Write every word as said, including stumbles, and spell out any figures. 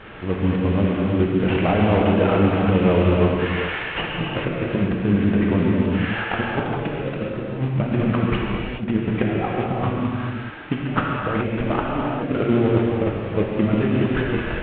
Was muss man machen? Mit der Schleiner oder der Anfänger oder so. Das sind im Hintergrund. Man nimmt die es gerne ausmachen. Da gibt es was, was jemand nicht